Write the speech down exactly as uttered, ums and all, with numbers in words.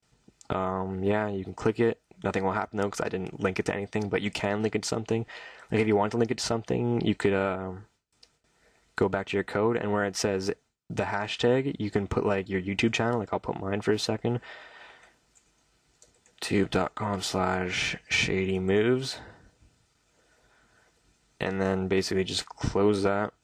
Um, yeah, you can click it. Nothing will happen though because I didn't link it to anything, but you can link it to something. Like if you want to link it to something, you could uh, go back to your code, and where it says the hashtag, you can put like your YouTube channel. Like I'll put mine for a second. tube.com slash shady moves. And then basically just close that.